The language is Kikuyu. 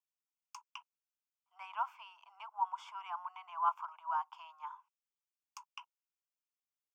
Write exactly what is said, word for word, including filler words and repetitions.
Nairobi nĩguo mũciĩ ũrĩa mũnene wa bũrũri wa Kenya.